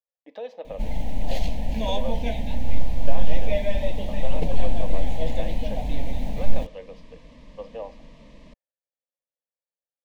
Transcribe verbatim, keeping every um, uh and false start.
I to jest naprawdę. No, ponieważ da się zaargumentować dla każdego z tych rozwiązań.